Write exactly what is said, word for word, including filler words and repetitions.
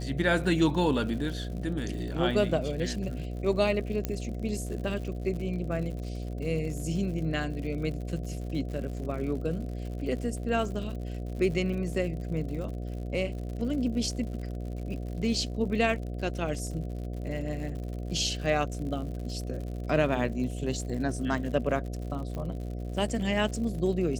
Biraz da yoga olabilir, değil mi? Yoga Aynı da öyle. Şimdi içgüdüler. yoga ile pilates çünkü birisi daha çok dediğin gibi hani e, zihin dinlendiriyor. Meditatif bir tarafı var yoganın. Pilates biraz daha bedenimize hükmediyor. E, bunun gibi işte bir- değişik hobiler katarsın. E, iş hayatından işte ara verdiğin süreçte en azından ya da bıraktıktan sonra. Zaten hayatımız doluyor